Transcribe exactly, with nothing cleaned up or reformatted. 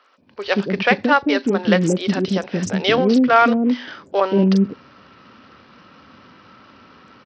wo ich einfach getrackt habe. Jetzt meine letzte Diät hatte ich einen festen Ernährungsplan und